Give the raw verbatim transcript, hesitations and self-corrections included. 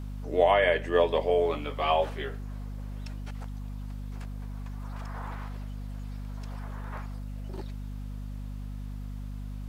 why I drilled a hole in the valve here.